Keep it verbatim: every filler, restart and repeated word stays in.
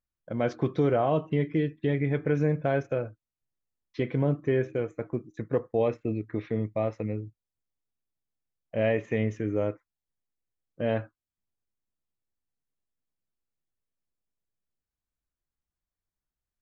é mais cultural, tinha que, tinha que representar essa, tinha que manter essa, essa, cu- esse propósito do que o filme passa mesmo. É a essência, exato. É,